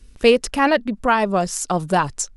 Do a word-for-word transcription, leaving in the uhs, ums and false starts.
Faith cannot deprive us of that.